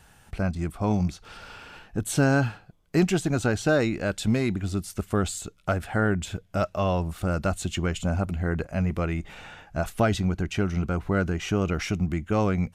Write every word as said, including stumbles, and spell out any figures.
plenty of homes. It's uh, interesting, as I say, uh, to me, because it's the first I've heard uh, of uh, that situation. I haven't heard anybody uh, fighting with their children about where they should or shouldn't be going.